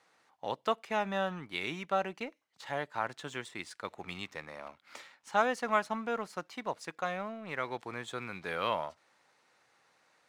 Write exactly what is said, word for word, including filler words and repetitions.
어떻게 하면 예의 바르게 잘 가르쳐 줄 수 있을까 고민이 되네요. 사회생활 선배로서 팁 없을까요? 이라고 보내주셨는데요.